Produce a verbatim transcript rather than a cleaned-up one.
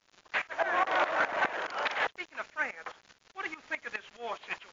Speaking of France, what do you think of this war situation?